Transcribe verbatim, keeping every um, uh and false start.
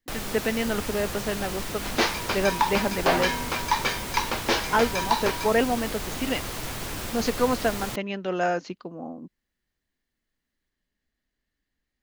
dependiendo de lo que vaya a pasar en agosto, dejan, dejan de valer algo, ¿no? Pero por el momento te sirven. No sé cómo están manteniéndola así como